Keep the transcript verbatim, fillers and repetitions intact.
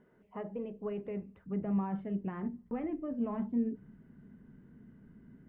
has been equated with the Marshall Plan. When it was launched in